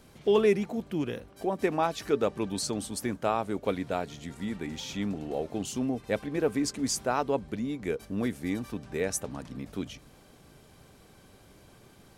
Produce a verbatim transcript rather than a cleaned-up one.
Olericultura. Com a temática da produção sustentável, qualidade de vida e estímulo ao consumo, é a primeira vez que o Estado abriga um evento desta magnitude.